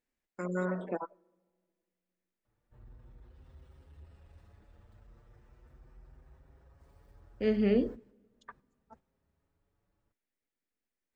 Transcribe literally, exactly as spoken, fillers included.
Ah, tá. Uhum.